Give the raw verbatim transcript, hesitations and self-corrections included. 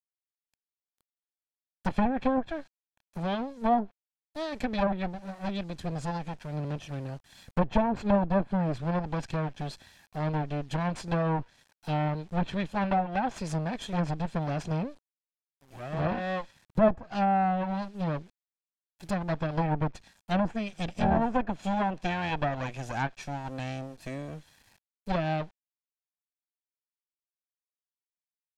The favorite character? Well, well, yeah, it could be argued, argued between the second character I'm going to mention right now. But Jon Snow definitely is one of the best characters on there, dude. Jon Snow, um, which we found out last season, actually has a different last name. Well, right? But, uh, you know, we'll talk about that later, but honestly, it, it was like a full-on theory about, like, his actual name, too. Yeah.